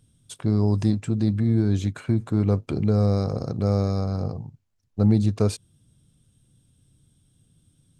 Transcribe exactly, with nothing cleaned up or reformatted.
Parce que au dé- tout début, euh, j'ai cru que la, la, la, la méditation